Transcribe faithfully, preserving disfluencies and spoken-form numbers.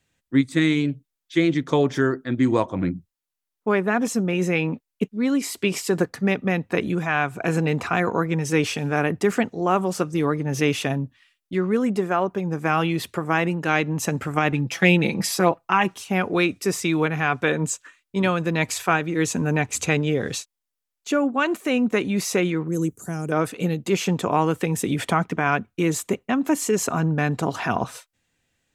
retain, change a culture, and be welcoming. Boy, that is amazing. It really speaks to the commitment that you have as an entire organization, that at different levels of the organization, you're really developing the values, providing guidance, and providing training. So I can't wait to see what happens, you know, in the next five years and the next ten years. Joe, one thing that you say you're really proud of, in addition to all the things that you've talked about, is the emphasis on mental health.